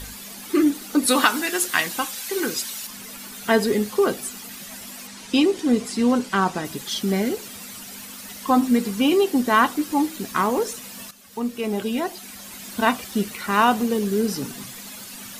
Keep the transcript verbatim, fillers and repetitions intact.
Und so haben wir das einfach gelöst. Also in kurz. Intuition arbeitet schnell, kommt mit wenigen Datenpunkten aus und generiert praktikable Lösungen.